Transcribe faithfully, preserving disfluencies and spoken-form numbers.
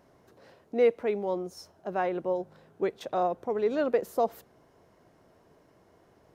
neoprene ones available, which are probably a little bit soft